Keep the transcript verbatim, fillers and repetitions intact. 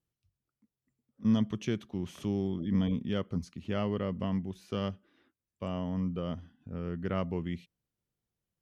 na početku su ima japanskih javora, bambusa, pa onda e, grabovih